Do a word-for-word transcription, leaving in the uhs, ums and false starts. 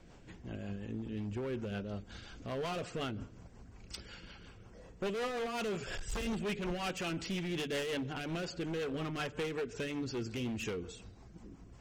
Uh, enjoyed that. Uh, a lot of fun. Well, there are a lot of things we can watch on T V today, and I must admit one of my favorite things is game shows.